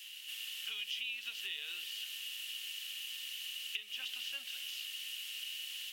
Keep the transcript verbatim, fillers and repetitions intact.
who Jesus is in just a sentence.